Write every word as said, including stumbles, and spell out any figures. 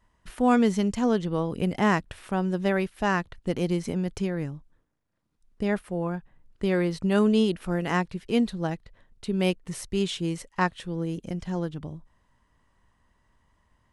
Form is intelligible in act from the very fact that it is immaterial. Therefore, there is no need for an active intellect to make the species actually intelligible.